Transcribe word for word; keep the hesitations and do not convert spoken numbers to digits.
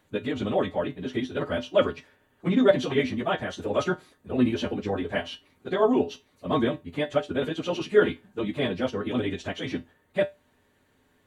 that gives the minority party, in this case the Democrats, leverage. When you do reconciliation, you bypass the filibuster and only need a simple majority to pass. But there are rules. Among them, you can't touch the benefits of Social Security, though you can adjust or eliminate its taxation. Can't